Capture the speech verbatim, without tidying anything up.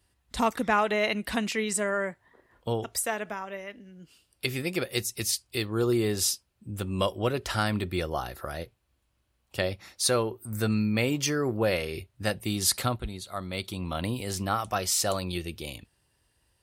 talk about it, and countries are well, upset about it. And if you think about it, it's it's it really is the mo- what a time to be alive, right? Okay, so the major way that these companies are making money is not by selling you the game.